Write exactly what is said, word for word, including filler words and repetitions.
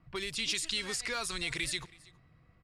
Политические высказывания критикуют